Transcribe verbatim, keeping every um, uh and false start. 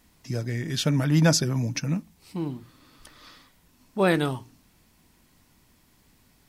Diga que eso en Malvinas se ve mucho, ¿no? Hmm. Bueno,